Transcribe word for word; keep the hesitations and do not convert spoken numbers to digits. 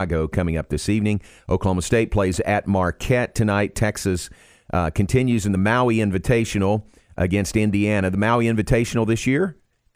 coming up this evening. Oklahoma State plays at Marquette tonight. Texas uh, continues in the Maui Invitational against Indiana. The Maui Invitational this year,